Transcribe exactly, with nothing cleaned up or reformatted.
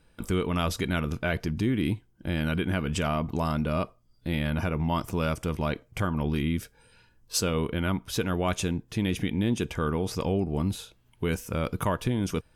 through it when I was getting out of the active duty, and I didn't have a job lined up, and I had a month left of like terminal leave. So, and I'm sitting there watching Teenage Mutant Ninja Turtles, the old ones, with uh, the cartoons with